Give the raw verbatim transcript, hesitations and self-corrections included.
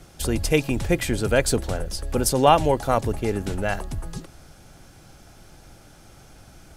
actually taking pictures of exoplanets, but it's a lot more complicated than that.